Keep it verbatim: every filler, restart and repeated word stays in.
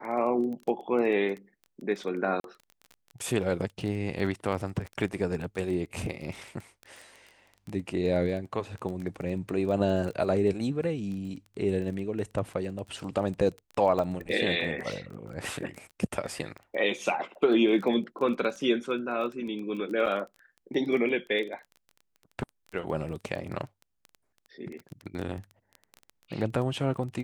a un poco de, de soldados. Sí, la verdad es que he visto bastantes críticas de la peli de que, de que habían cosas como que, por ejemplo, iban a- al aire libre y el enemigo le está fallando absolutamente todas las municiones, como Eh, para ¿qué está haciendo? exacto, y hoy con- contra cien soldados y ninguno le va, ninguno le pega. Pero bueno, lo que hay, ¿no? Sí. Eh, Me encanta mucho hablar contigo.